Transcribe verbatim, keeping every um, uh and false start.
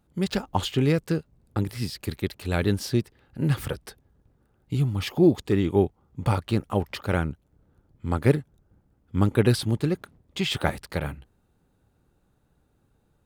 مےٚ چھےٚ آسٹریلیا تہٕ انگریز کرکٹ کھلاڑین سۭتۍ نفرت یم مشکوک طریقو باقین آؤٹ چھ کران مگر منکڈنگس متعلق چھ شکایت کران۔